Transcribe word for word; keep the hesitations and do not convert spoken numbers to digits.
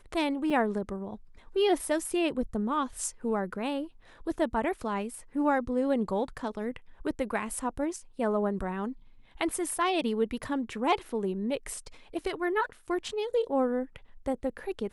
then we are liberal. We associate with the moths, who are gray, with the butterflies, who are blue and gold-colored, with the grasshoppers, yellow and brown, and society would become dreadfully mixed if it were not fortunately ordered that the crickets